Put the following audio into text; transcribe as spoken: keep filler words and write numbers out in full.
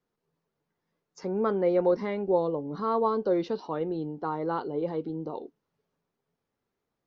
請問你有無聽過龍蝦灣對出海面大喇里喺邊度